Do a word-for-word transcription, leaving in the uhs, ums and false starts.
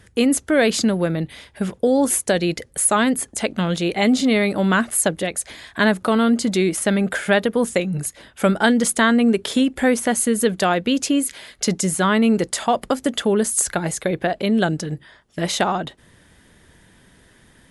Inspirational women who've all studied science, technology, engineering or maths subjects and have gone on to do some incredible things, from understanding the key processes of diabetes to designing the top of the tallest skyscraper in London, the Shard.